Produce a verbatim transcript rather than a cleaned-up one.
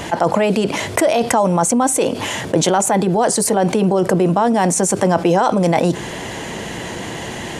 atau kredit ke akaun masing-masing. Penjelasan dibuat susulan timbul kebimbangan sesetengah pihak mengenai